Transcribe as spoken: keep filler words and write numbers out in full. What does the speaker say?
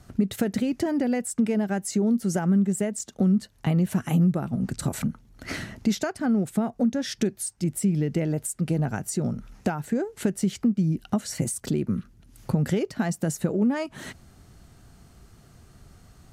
mit Vertretern der letzten Generation zusammengesetzt und eine Vereinbarung getroffen. Die Stadt Hannover unterstützt die Ziele der letzten Generation. Dafür verzichten die aufs Festkleben. Konkret heißt das für Onay,